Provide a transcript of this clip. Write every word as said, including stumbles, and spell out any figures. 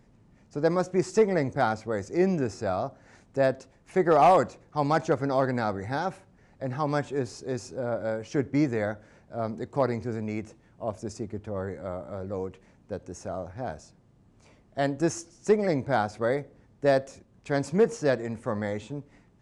So there must be signaling pathways in the cell that figure out how much of an organelle we have and how much is, is, uh, uh, should be there um, according to the need of the secretory uh, uh, load that the cell has. And this signaling pathway that transmits that information